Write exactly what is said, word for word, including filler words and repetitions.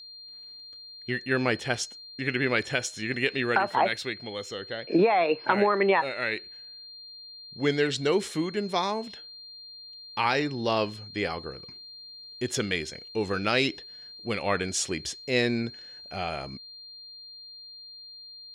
You're, you're my test. You're going to be my test. You're going to get me ready okay. for next week, Melissa, okay? Yay. I'm right. warming you up. All right. When there's no food involved, I love the algorithm. It's amazing. Overnight, when Arden sleeps in, um,